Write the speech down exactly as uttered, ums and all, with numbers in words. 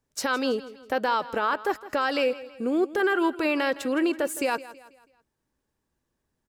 गच्छामि तदा प्रातःकाले नूतनरूपेण चूर्णितस्य